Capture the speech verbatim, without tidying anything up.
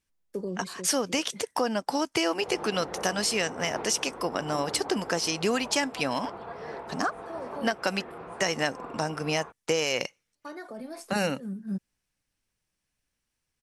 すごい面白くそう、でて。きて、この工程を見ていくのって楽しいよね。私結構あの、ちょっと昔、料理チャンピオンかなはいはい。なんかみたいな番組あって、あ、なんかありましたね。うん。うんうん。